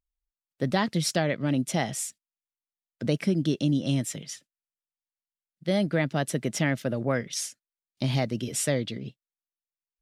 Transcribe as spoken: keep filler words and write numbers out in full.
The doctors started running tests, but they couldn't get any answers. Then Grandpa took a turn for the worse and had to get surgery.